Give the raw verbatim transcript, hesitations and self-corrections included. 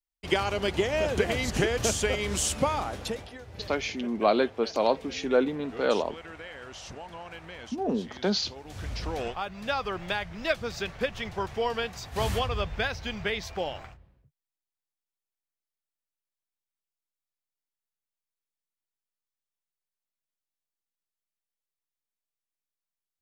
Got him again. Same pitch, same spot. Stai și îl aleg pe ăsta la altul și le elimin pe ălalt. Nu, putem să... Another magnificent pitching performance from one of the best in baseball.